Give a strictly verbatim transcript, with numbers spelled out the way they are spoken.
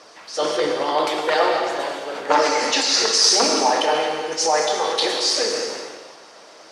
Something wrong in Bell? Is that what it was? Well, it just, it seemed like, I mean, it's like, you know, give us the